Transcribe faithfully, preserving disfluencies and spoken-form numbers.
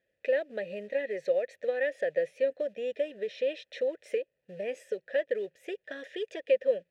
Club Mahindra resorts द्वारा सदस्यों को दी गई विशेष छूट से मैं सुखद रूप से काफी चकित हूँ।